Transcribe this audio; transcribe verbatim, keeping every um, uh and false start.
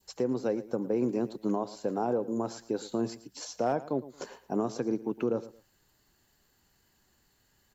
Temos aí também dentro do nosso cenário algumas questões que destacam a nossa agricultura